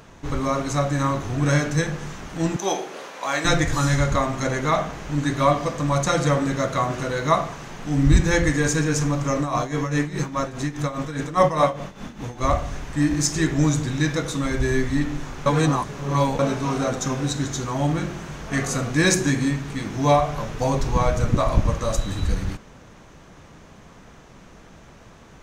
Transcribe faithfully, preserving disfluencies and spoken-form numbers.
परिवार के साथ यहाँ घूम रहे थे उनको आईना दिखाने का काम करेगा, उनके गाल पर तमाचा जमाने का काम करेगा। उम्मीद है कि जैसे जैसे मतगणना आगे बढ़ेगी हमारी जीत का अंतर इतना बड़ा होगा कि इसकी गूंज दिल्ली तक सुनाई देगी। तभी ना दो हज़ार चौबीस के चुनाव में एक संदेश देगी कि हुआ अब बहुत हुआ, जनता अब बर्दाश्त नहीं करेगी।